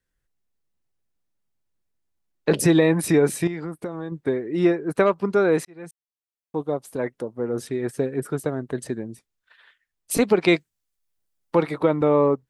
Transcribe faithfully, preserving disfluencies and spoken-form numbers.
El silencio, sí, justamente. Y eh, estaba a punto de decir es un poco abstracto, pero sí, es, es justamente el silencio. Sí, porque, porque cuando